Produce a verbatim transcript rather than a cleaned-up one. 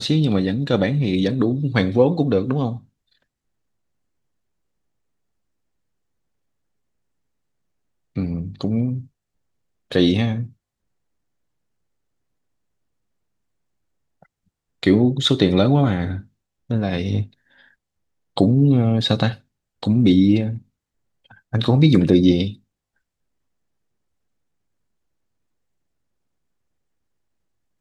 xíu nhưng mà vẫn cơ bản thì vẫn đủ hoàn vốn cũng được đúng không? Ừ, cũng kỳ ha. Kiểu số tiền lớn quá mà, nên lại cũng ờ, sao ta, cũng bị, anh cũng không biết dùng từ gì.